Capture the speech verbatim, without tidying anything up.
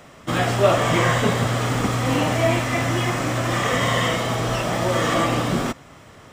Next level here.